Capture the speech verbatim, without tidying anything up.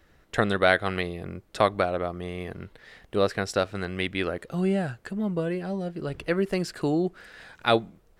turn their back on me and talk bad about me and do all this kind of stuff, and then me be like, oh yeah, come on buddy, I love you, like everything's cool. I